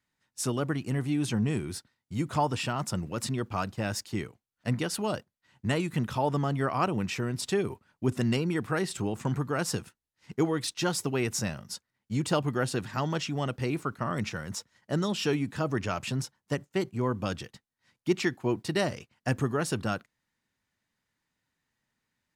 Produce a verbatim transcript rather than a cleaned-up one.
Celebrity interviews or news, you call the shots on what's in your podcast queue. And guess what? Now you can call them on your auto insurance too with the Name Your Price tool from Progressive. It works just the way it sounds. You tell Progressive how much you want to pay for car insurance, and they'll show you coverage options that fit your budget. Get your quote today at Progressive dot com.